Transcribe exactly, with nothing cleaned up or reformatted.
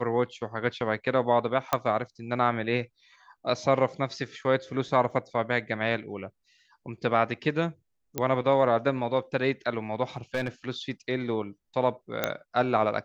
ابل واتش وحاجات شبه كده وبقعد ابيعها، فعرفت ان انا اعمل ايه، اصرف نفسي في شويه فلوس اعرف ادفع بيها الجمعيه الاولى. قمت بعد كده وانا بدور على ده الموضوع ابتدى يتقل، والموضوع حرفيا الفلوس فيه تقل والطلب آه، قل على